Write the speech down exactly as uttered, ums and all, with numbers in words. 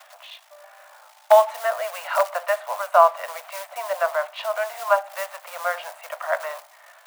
Ultimately, we hope that this will result in reducing the number of children who must visit the emergency department,